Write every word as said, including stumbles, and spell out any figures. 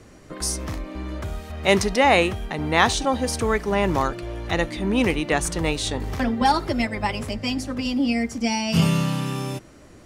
and today a National Historic Landmark and a community destination. I want to welcome everybody, say thanks for being here today.